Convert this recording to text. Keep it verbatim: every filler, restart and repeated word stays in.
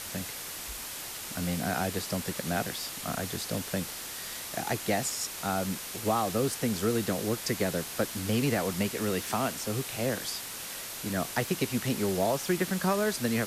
think. I mean, I, I just don't think it matters. I just don't think, I guess, um, wow, those things really don't work together, but maybe that would make it really fun, so who cares? You know, I think if you paint your walls three different colors, and then you have